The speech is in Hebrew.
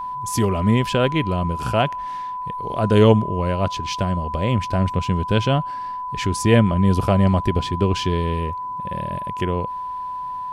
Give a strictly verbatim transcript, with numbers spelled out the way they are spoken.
שיא עולמי אפשר להגיד, למרחק, עד היום הוא היה רץ של שתיים ארבעים, שתיים שלושים ותשע, שהוא סיים, אני זוכר, אני אמרתי בשידור ש... כאילו,